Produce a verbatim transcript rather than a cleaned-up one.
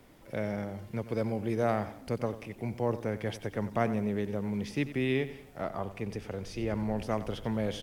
Eh, no podem oblidar tot el que comporta aquesta campanya a nivell del municipi, eh, el que ens diferencia amb molts d'altres com és